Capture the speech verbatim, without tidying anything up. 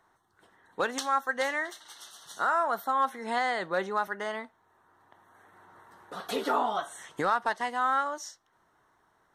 What did you want for dinner? Oh, it fell off your head. What did you want for dinner? Potatoes! You want potatoes?